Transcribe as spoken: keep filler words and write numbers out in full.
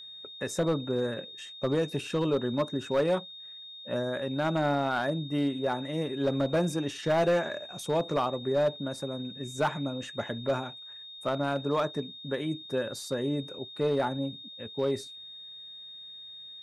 السبب آه، طبيعة الشغل الريموتلي شوية، آه، ان انا عندي يعني ايه لما بنزل الشارع اصوات العربيات مثلا الزحمة مش بحبها. فانا دلوقتي بقيت الصعيد اوكي يعني كويس.